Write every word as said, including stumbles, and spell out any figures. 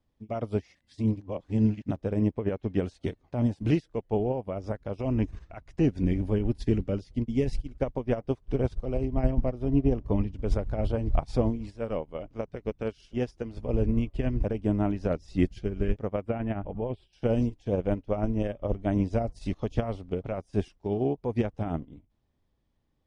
bardzo z nich pochynuli na terenie powiatu bielskiego. Tam jest blisko połowa zakażonych aktywnych w województwie lubelskim. Jest kilka powiatów, które z kolei mają bardzo niewielką liczbę zakażeń, a są i zerowe. Dlatego też jestem zwolennikiem regionalizacji, czyli wprowadzania obostrzeń, czy ewentualnie organizacji chociażby pracy szkół powiatami.